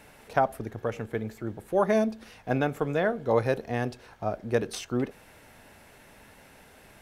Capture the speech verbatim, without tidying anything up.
cap for the compression fitting through beforehand, and then from there, go ahead and uh, get it screwed.